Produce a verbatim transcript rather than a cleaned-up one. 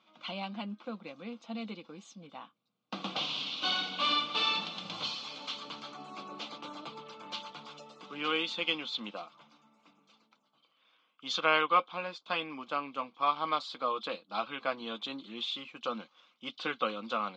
다양한 프로그램을 전해드리고 있습니다. 브이오에이 세계뉴스입니다. 이스라엘과 팔레스타인 무장정파 하마스가 어제 나흘간 이어진 일시 휴전을 이틀 더 연장하는